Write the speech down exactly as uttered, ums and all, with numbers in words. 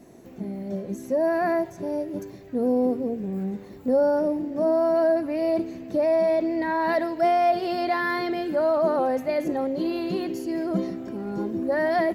hesitate no more, no more. It cannot wait. I'm yours. There's no need to come.